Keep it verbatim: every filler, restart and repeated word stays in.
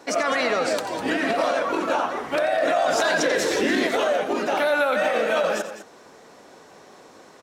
Cabriros. ¡Hijo de puta! ¡Pedro Sánchez! ¡Hijo de puta!